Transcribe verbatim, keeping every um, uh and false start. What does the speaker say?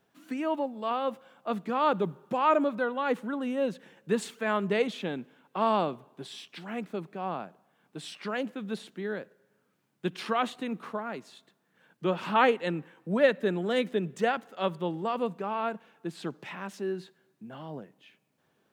feel the love of God. The bottom of their life really is this foundation of the strength of God, the strength of the Spirit, the trust in Christ, the height and width and length and depth of the love of God that surpasses knowledge.